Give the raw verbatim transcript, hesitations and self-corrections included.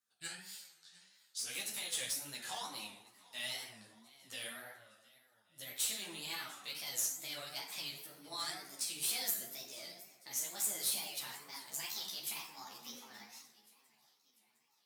Mm-hmm. So they get the paychecks, and then they call me, and they're they're chewing me out because they only got paid for one of the two shows that they did. I said, "What's the other show you're talking about? Because I can't keep track of all you people."